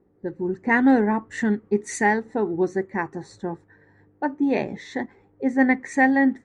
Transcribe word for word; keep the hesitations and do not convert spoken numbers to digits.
The volcano eruption itself was a catastrophe, but the ash is an excellent